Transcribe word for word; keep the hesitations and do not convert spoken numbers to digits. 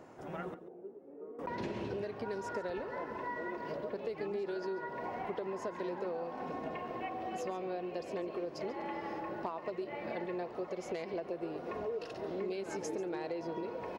అందరికీ నమస్కారాలు. ప్రత్యేకంగా ఈరోజు కుటుంబ సభ్యులతో స్వామివారిని దర్శనానికి కూడా వచ్చినాం. పాపది అంటే నా కూతురు స్నేహలతది మే సిక్స్త్న మ్యారేజ్ ఉంది.